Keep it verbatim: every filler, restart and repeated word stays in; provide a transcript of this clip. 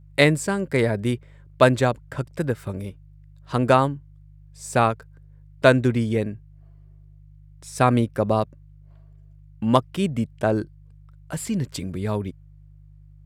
ꯑꯦꯟꯁꯥꯡ ꯀꯌꯥꯗꯤ ꯄꯟꯖꯥꯕ ꯈꯛꯇꯗ ꯐꯪꯉꯤ ꯍꯪꯒꯥꯝ, ꯁꯥꯒ, ꯇꯟꯗꯨꯔꯤ ꯌꯦꯟ, ꯁꯥꯃꯤ ꯀꯕꯥꯕ, ꯃꯛꯀꯤ ꯗꯤ ꯇꯜ ꯑꯁꯤꯅꯆꯤꯡꯕ ꯌꯥꯎꯔꯤ꯫